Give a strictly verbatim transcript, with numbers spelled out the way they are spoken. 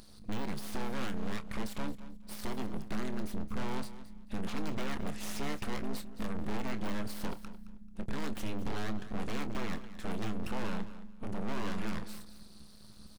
made of silver and rock crystal, studded with diamonds and pearls, and hung about with sheer curtains or embroidered yellow silk. The palanquin belonged without doubt to a young girl of the royal house.